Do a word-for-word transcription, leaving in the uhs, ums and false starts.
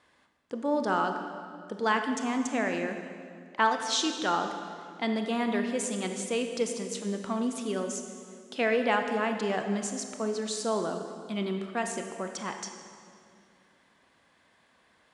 the bulldog, the black and tan terrier, Alex's sheepdog, and the gander hissing at a safe distance from the pony's heels, carried out the idea of Missus Poyser's solo in an impressive quartet.